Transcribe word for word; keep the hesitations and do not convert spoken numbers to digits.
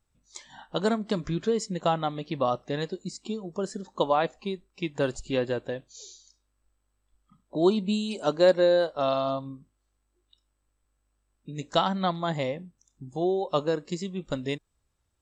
अगर हम कंप्यूटर इस निकाहनामे की बात करें तो इसके ऊपर सिर्फ कवायद के, के दर्ज किया जाता है। कोई भी अगर निकाहनामा है वो अगर किसी भी बंदे